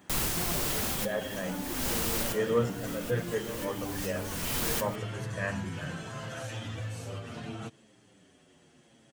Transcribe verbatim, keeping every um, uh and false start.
That night, there was another getting out of gas from the stand behind.